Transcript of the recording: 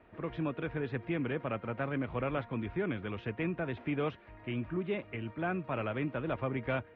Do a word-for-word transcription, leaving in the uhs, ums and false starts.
Próximo trece de septiembre para tratar de mejorar las condiciones de los setenta despidos que incluye el plan para la venta de la fábrica